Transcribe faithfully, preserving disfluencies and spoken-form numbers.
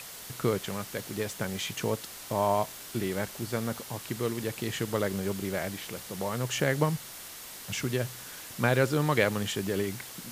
kölcsönadták ugye Stanisicsot a Leverkusennek, akiből ugye később a legnagyobb rivális lett a bajnokságban. És ugye már az önmagában is egy elég